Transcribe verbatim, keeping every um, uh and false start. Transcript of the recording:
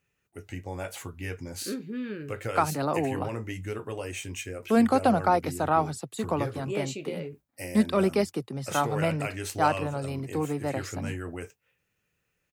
Luin kotona kaikessa rauhassa psykologian tenttiin. Nyt oli keskittymisrauha mennyt ja adrenaliini tulvi veressäni.